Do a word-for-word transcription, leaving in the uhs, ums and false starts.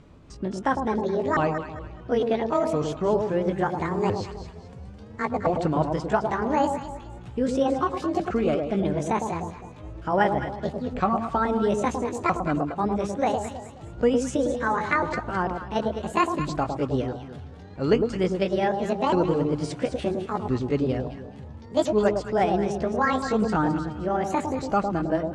Staff member you'd like, or you can also scroll through the drop-down list. At the bottom of this drop-down list, you'll see an option to create a new assessor. However, if you cannot find the assessment staff member on this list, please see our How to Add Edit Assessment Staff video. A link to this video is available in the description of this video. This will explain as to why sometimes your assessment staff member